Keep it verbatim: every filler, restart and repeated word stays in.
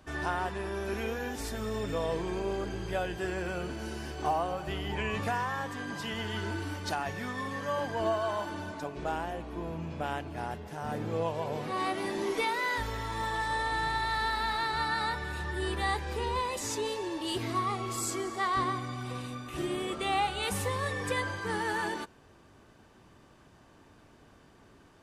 하늘을 수놓은 별들 어디를 가든지 자유로워 정말 꿈만 같아요. 아름다워 이렇게 신비할 수가 그대의 손잡고